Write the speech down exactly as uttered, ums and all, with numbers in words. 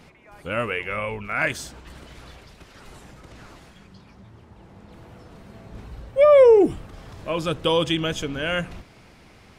There we go. Nice. Woo! That was a dodgy mission there.